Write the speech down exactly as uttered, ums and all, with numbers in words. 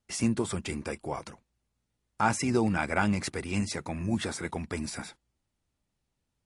novecientos ochenta y cuatro. Ha sido una gran experiencia con muchas recompensas.